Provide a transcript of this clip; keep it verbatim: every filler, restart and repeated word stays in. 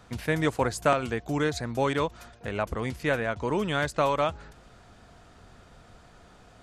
Incendio forestal de Cures, en Boiro, en la provincia de A Coruña. A esta hora